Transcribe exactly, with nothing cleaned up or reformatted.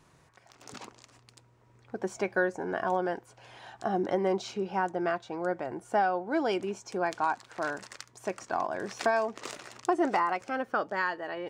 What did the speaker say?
with the stickers and the elements. Um, and then she had the matching ribbon. So really these two I got for six dollars. So it wasn't bad. I kind of felt bad that I